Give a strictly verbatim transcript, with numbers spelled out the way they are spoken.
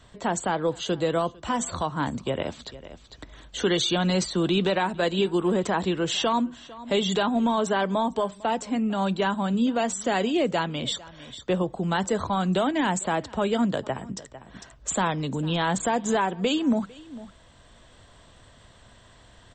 تصرف شده را پس خواهند گرفت. شورشیان سوری به رهبری گروه تحریر الشام هجدهم آذر ماه با فتح ناگهانی و سریع دمشق به حکومت خاندان اسد پایان دادند. سرنگونی اسد ضربه‌ای مهم